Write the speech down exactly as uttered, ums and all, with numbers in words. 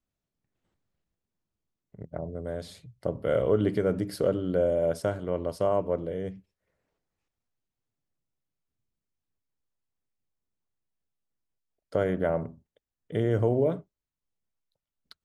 يا عم ماشي. طب قول لي كده، اديك سؤال آه، سهل ولا صعب ولا ايه؟ طيب يا عم، ايه هو